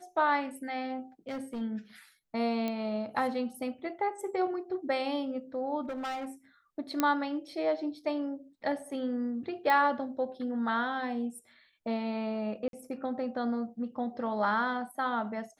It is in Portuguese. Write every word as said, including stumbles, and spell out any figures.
pais, né, e assim, eh, a gente sempre até se deu muito bem e tudo, mas ultimamente a gente tem, assim, brigado um pouquinho mais, eh, eles ficam tentando me controlar, sabe, as